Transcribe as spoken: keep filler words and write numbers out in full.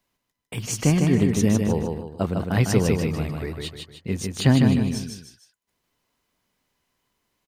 A standard example of an isolating language is Chinese.